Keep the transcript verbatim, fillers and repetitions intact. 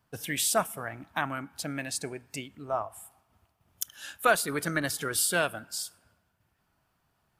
through suffering, and we're to minister with deep love. Firstly, we're to minister as servants.